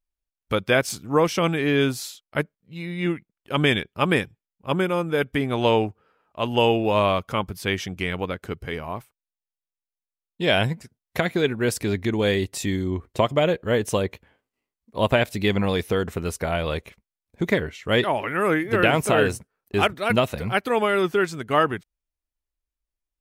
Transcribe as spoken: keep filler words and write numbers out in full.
but that's Roschon is I you you I'm in it. I'm in. I'm in on that being a low a low uh, compensation gamble that could pay off. Yeah, I think calculated risk is a good way to talk about it, right? It's like, well, if I have to give an early third for this guy, like, who cares, right? Oh, an early the early downside third. is, is I, I, nothing. I throw my early thirds in the garbage.